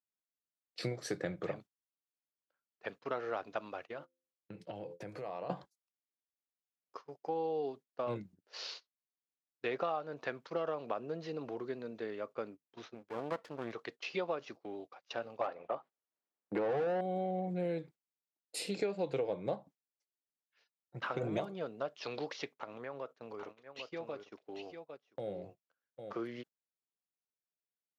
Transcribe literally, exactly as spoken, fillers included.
중국식 덴푸라. 덴, 덴푸라를 안단 말이야? 음, 어, 덴푸라 알아? 그거 나 음. 내가 아는 덴푸라랑 맞는지는 모르겠는데 약간 무슨 면 같은 거 이렇게 튀겨가지고 같이 하는 거 아닌가? 면을 튀겨서 들어갔나? 당면이었나? 중국식 당면 같은 거 이렇게 튀겨가지고 튀겨가지고 어, 어. 그 위